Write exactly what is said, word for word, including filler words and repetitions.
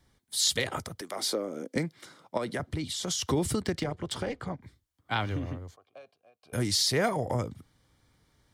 svært, og det var så... Ikke? Og jeg blev så skuffet, da Diablo tre kom. Ja, det var jo at, at, og især over